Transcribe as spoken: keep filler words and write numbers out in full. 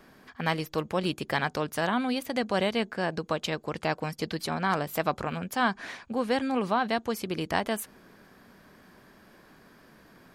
Analistul politic Anatol Țăranu este de părere că, după ce Curtea Constituțională se va pronunța, guvernul va avea posibilitatea să